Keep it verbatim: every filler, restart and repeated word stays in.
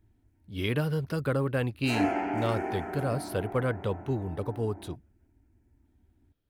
ఏడాదంతా గడవడానికి నా దగ్గర సరిపడా డబ్బు ఉండకపోవచ్చు.